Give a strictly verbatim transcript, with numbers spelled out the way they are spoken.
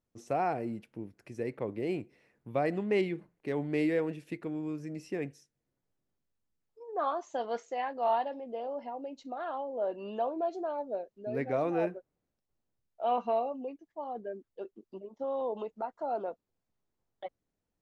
dançar e, tipo, tu quiser ir com alguém, vai no meio, que é o meio é onde ficam os iniciantes. Nossa, você agora me deu realmente uma aula. Não imaginava, não Legal, né? imaginava. Aham, muito foda. Eu- Muito, muito bacana.